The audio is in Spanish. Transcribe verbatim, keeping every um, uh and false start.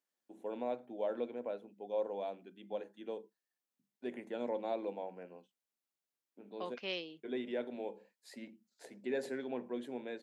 su forma de actuar lo que me parece un poco arrogante, tipo al estilo de Cristiano Ronaldo más o menos. Entonces okay. yo le diría como, si, si quiere ser como el próximo Messi,